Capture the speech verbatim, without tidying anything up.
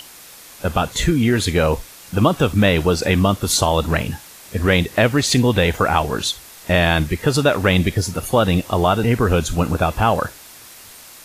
about two years ago, the month of May was a month of solid rain. It rained every single day for hours. And because of that rain, because of the flooding, a lot of neighborhoods went without power.